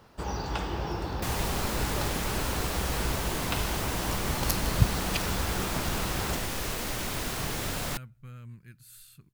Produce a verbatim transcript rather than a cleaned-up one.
Um, it's